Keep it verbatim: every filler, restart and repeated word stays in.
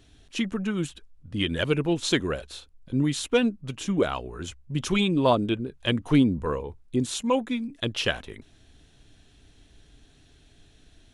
She produced The Inevitable Cigarettes, and we spent the two hours between London and Queenborough in smoking and chatting.